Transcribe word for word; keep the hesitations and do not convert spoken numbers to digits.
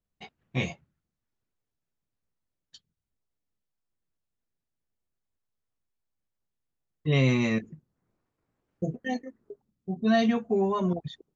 ええ。ええ。国内旅行国内旅行はもう